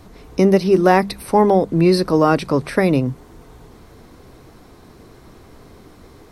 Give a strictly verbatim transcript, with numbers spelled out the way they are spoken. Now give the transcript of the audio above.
in that he lacked formal musicological training.